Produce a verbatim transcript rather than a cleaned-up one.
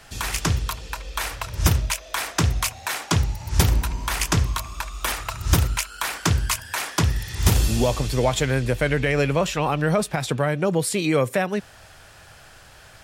Welcome to the Washington Defender Daily Devotional. I'm your host, Pastor Brian Noble, C E O of Family